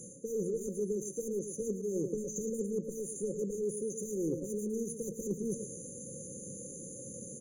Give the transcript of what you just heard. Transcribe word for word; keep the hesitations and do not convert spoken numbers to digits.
Ten władzy ze ściany wschodniej, to szanowni państwo, chyba usłyszeli, pana ministra Czarnka.